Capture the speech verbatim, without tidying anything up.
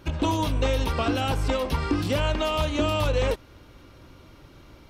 Tú en el palacio ya no llores.